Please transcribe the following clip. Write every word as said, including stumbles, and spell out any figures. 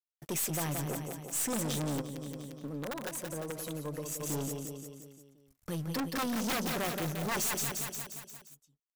Ты свадьбу, сын жени. Много собралось у него гостей. Пойду-ка и я, брат, в гости.